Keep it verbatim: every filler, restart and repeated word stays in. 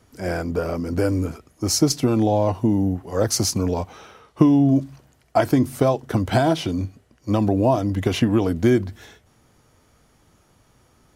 And um, and then the, the sister-in-law who, or ex-sister-in-law, who I think felt compassion, number one, because she really did